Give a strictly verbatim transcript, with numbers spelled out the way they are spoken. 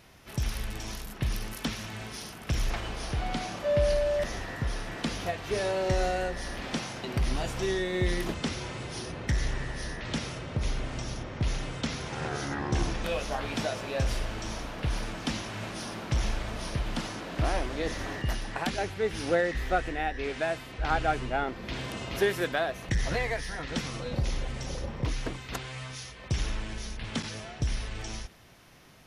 Ketchup and mustard. Oh, it's barbecue sauce, I guess. Alright, we're good. Hot dog space is where it's fucking at, dude. Best hot dogs in town. Seriously, the best. I think I gotta turn on this one, Liz.